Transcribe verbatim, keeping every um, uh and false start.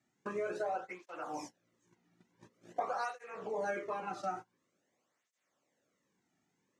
nangyari sa ating panahon. Pag-aalay ng buhay para sa